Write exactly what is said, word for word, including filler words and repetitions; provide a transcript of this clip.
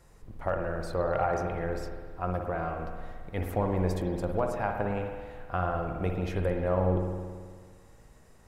partners or eyes and ears on the ground, informing the students of what's happening, um, making sure they know